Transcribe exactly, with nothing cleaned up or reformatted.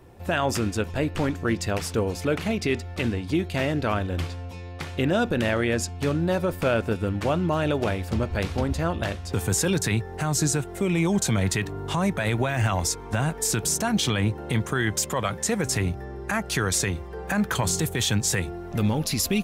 Thousands of PayPoint retail stores located in the U K and Ireland. In urban areas, you're never further than one mile away from a PayPoint outlet. The facility houses a fully automated high bay warehouse that substantially improves productivity, accuracy, and cost efficiency. The multi-speaker